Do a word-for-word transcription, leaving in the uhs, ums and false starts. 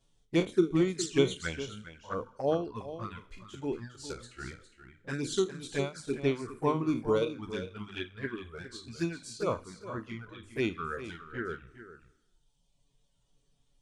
Yet the breeds just mentioned are all of unimpeachable ancestry, and the circumstance that they were formerly bred within limited neighborhoods is in itself an argument in favor of their purity.